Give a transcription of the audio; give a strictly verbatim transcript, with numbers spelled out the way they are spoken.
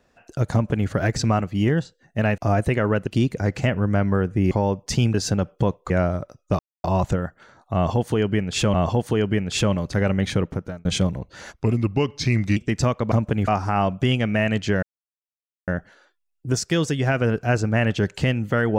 a company for X amount of years. And I uh, I think I read The Geek. I can't remember the called team this in a book, uh, the author. Uh, hopefully it'll be in the show. Uh, hopefully it'll be in the show notes. I got to make sure to put that in the show notes. But in the book Team Geek, they talk about company about how being a manager, the skills that you have as a manager can very well